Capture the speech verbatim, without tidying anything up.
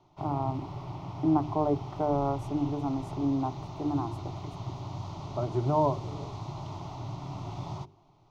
nakolik se někdo zamyslí nad těmi následky. Pane Džibno,